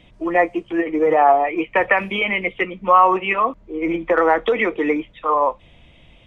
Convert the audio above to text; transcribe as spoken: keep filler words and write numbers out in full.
una actitud deliberada. Y está también en ese mismo audio el interrogatorio que le hizo